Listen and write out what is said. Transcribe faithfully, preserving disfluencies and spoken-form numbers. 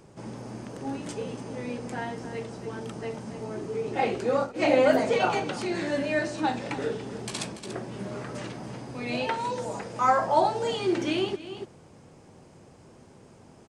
point eight three five six one six four three. Hey, you okay, let's take it to the nearest hundred. Point eight are only in danger.